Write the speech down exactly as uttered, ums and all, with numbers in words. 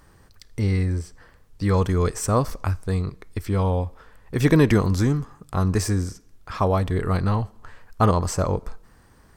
is the audio itself. I think if you're if you're going to do it on Zoom, and this is how I do it right now, I don't have a setup.